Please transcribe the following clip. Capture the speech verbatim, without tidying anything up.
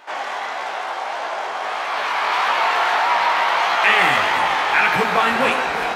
And at a combined weight